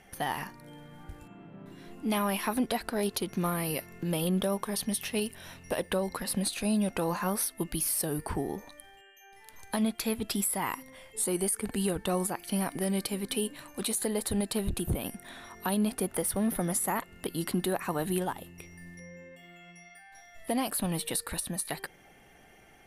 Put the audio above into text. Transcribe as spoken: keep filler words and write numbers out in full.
there. Now, I haven't decorated my main doll Christmas tree, but a doll Christmas tree in your dollhouse would be so cool. A nativity set, so this could be your dolls acting out the nativity or just a little nativity thing. I knitted this one from a set, but you can do it however you like. The next one is just Christmas decor.